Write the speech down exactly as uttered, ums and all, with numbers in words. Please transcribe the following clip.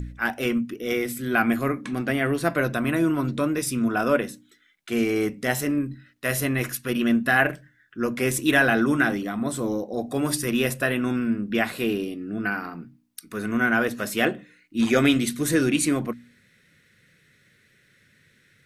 a- em- es la mejor montaña rusa, pero también hay un montón de simuladores que te hacen, te hacen experimentar lo que es ir a la luna, digamos, o, o cómo sería estar en un viaje en una, pues en una nave espacial. Y yo me indispuse durísimo.